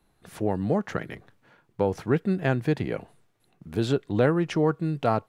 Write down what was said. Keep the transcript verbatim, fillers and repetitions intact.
For more training, both written and video, visit larry jordan dot